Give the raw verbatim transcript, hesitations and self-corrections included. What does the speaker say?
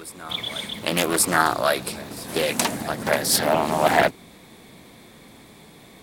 and it was not like big like this, so I don't know what happened.